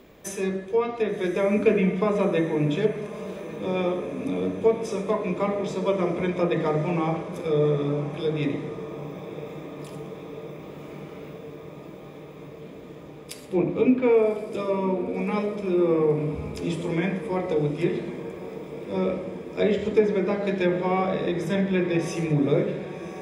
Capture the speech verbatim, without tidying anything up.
Se poate vedea încă din faza de concept, pot să fac un calcul să văd amprenta de carbon a clădirii. Bun, încă un alt instrument foarte util. Aici puteți vedea câteva exemple de simulări